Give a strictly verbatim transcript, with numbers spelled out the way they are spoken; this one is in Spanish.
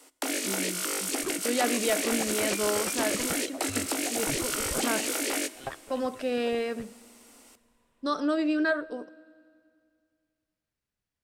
Y yo ya vivía con miedo, o sea, como que siento que, o sea, como que no, no viví una,